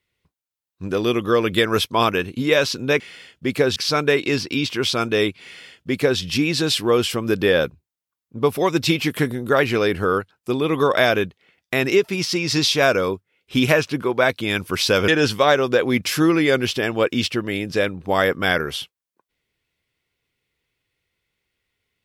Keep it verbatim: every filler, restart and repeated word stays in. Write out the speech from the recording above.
The little girl again responded, "Yes, Nick, because Sunday is Easter Sunday, because Jesus rose from the dead." Before the teacher could congratulate her, the little girl added, "And if he sees his shadow, he has to go back in for seven." It is vital that we truly understand what Easter means and why it matters.